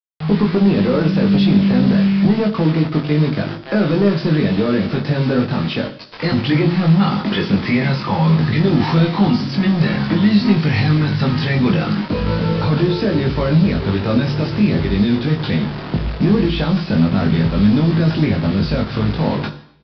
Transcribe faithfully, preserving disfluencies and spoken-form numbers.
och upp- och nedrörelser för kindtänder. Nya Colgate Proclinica. Överlägsen rengöring för tänder och tandkött. Äntligen hemma presenteras av Gnosjö Konstsmide. Belysning för hemmet samt trädgården. Har du säljerfarenhet och vill ta nästa steg i din utveckling? Nu har du chansen att arbeta med Nordens ledande sökföretag.